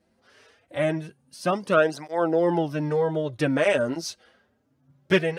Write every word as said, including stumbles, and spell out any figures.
and sometimes more normal than normal demands, but in